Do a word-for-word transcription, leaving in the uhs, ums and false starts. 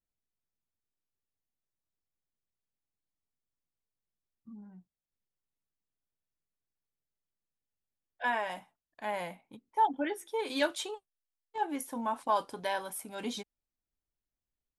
Hum. É, é. Então, por isso que. E eu tinha visto uma foto dela, assim, original.